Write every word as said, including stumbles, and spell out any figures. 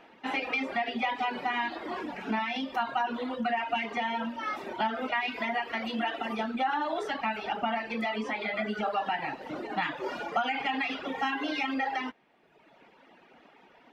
S M S dari Jakarta, naik kapal dulu berapa jam, lalu naik darat lagi berapa jam, jauh sekali, apalagi dari saya dari Jawa Barat. Nah, oleh karena itu kami yang datang